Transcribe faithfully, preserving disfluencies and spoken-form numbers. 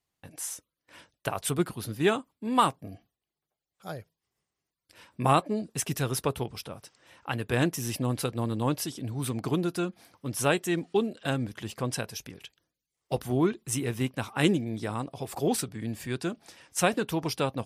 Dazu begrüßen wir Martin. Hi. Martin ist Gitarrist bei Turbostart, eine Band, die sich neunzehnhundertneunundneunzig in Husum gründete und seitdem unermüdlich Konzerte spielt. Obwohl sie ihr Weg nach einigen Jahren auch auf große Bühnen führte, zeichnet Turbostart noch